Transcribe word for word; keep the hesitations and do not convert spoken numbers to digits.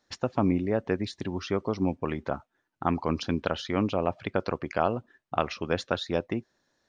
Aquesta família té distribució cosmopolita, amb concentracions a l'Àfrica tropical, al sud-est asiàtic